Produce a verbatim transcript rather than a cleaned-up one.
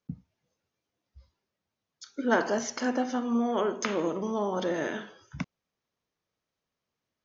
La cascata fa molto rumore.